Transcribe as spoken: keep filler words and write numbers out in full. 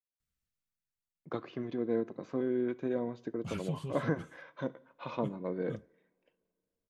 学費無料だよとか、そういう提案をしてくれたのも、そうそうそう。母なので。